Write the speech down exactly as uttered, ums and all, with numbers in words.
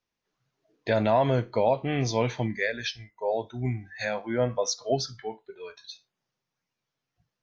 Der Name Gordon soll vom gälischen "Gor Dun" herrühren, was große Burg bedeutet.